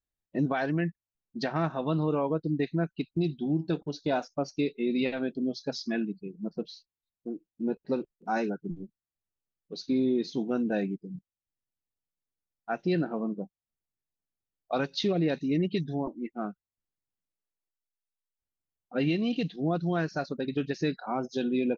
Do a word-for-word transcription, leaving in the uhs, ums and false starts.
Environment जहाँ हवन हो रहा होगा, तुम देखना कितनी दूर तक उसके आसपास के एरिया में तुम्हें उसका स्मेल दिखेगा, मतलब मतलब आएगा तुम्हें, उसकी सुगंध आएगी तुम्हें। आती है ना हवन का, और अच्छी वाली आती है, ये नहीं कि धुआं। हाँ, और ये नहीं कि धुआं धुआं एहसास होता है कि जो जैसे घास जल रही है,